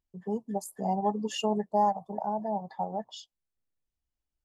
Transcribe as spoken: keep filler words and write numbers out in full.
البيت، بس يعني برضه الشغل بتاعي على طول قاعدة ما بتحركش.